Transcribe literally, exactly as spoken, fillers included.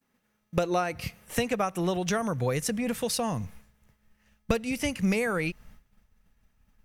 But like, think about the little drummer boy. It's a beautiful song. But do you think Mary